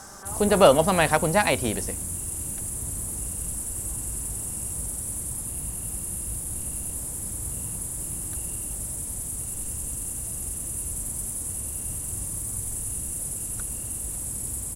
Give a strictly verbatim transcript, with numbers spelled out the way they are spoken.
คุณจะเบิกงบทำไมครับคุณแจ้งไอทีไปสิ